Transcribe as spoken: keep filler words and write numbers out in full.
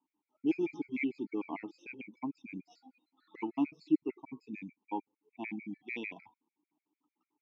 Millions of years ago, our seven continents were one supercontinent called Pangaea.